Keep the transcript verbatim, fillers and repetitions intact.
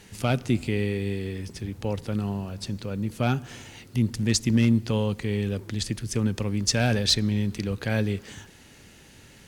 Fatti che ci riportano a cento anni fa, l'investimento che l'istituzione provinciale assieme agli enti locali